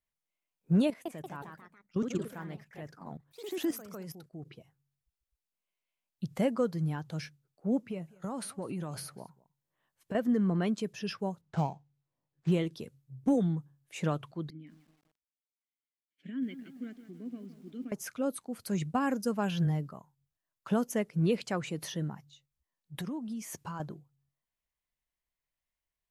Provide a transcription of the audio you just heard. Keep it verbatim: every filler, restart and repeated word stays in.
Nie chcę tak, rzucił Franek kredką. Wszystko jest głupie. I tego dnia toż głupie rosło i rosło. W pewnym momencie przyszło to, wielkie bum w środku dnia. Franek akurat próbował zbudować z klocków coś bardzo ważnego. Klocek nie chciał się trzymać. Drugi spadł.